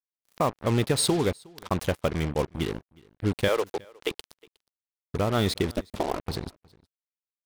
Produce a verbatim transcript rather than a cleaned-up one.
Fan, om inte jag såg att han träffade min boll på green, hur kan jag då få prick? Då hade han ju skrivit ett par på sin